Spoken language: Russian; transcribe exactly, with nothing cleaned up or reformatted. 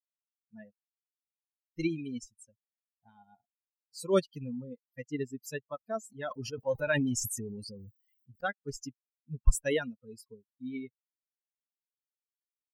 на это. Три месяца. С Родькиным мы хотели записать подкаст, я уже полтора месяца его зову. И так постепенно, ну, постоянно происходит. И